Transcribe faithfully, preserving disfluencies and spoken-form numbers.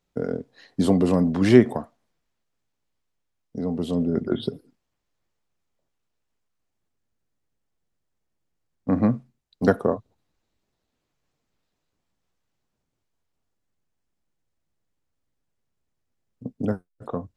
Euh, ils ont besoin de bouger, quoi. Ils ont besoin de... de- Mhm. D'accord. D'accord.